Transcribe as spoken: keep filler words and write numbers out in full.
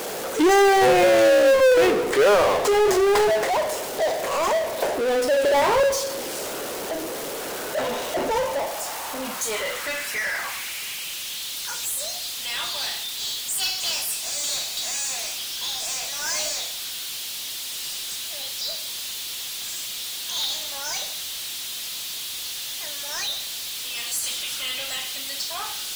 Yay! Good girl. That's the out. You want to take it out? Perfect. We did it. Good girl. Now what? You gotta stick the candle back in the top.